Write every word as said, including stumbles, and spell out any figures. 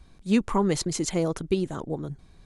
You promised Missus Hale to be that woman.